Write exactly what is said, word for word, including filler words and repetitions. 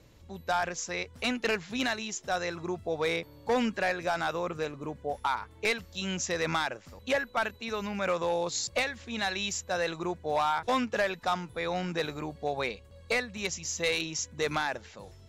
disputarse entre el finalista del grupo B contra el ganador del grupo A el quince de marzo, y el partido número dos, el finalista del grupo A contra el campeón del grupo B el dieciséis de marzo.